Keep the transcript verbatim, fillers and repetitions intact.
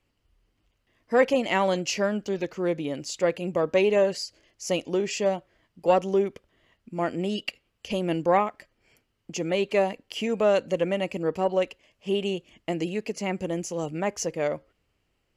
Hurricane Allen churned through the Caribbean, striking Barbados, Saint Lucia, Guadeloupe, Martinique, Cayman Brac, Jamaica, Cuba, the Dominican Republic, Haiti, and the Yucatan Peninsula of Mexico.